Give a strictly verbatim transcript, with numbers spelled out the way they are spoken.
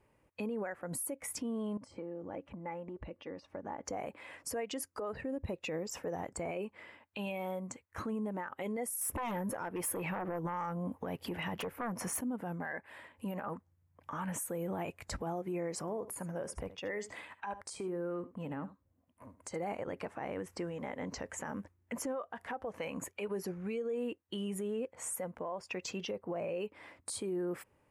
anywhere from sixteen to like ninety pictures for that day. So I just go through the pictures for that day and clean them out. And this spans obviously however long like you've had your phone. So some of them are, you know, honestly like twelve years old, some of those pictures, up to, you know, today, like if I was doing it and took some. And so a couple things. It was a really easy, simple, strategic way to